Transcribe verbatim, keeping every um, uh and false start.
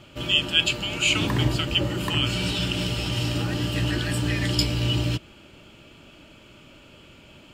Bonito, é tipo um shopping, só que por fora.